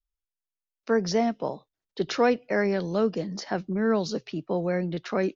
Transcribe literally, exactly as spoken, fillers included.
For example, Detroit area Logans have murals of people wearing Detroit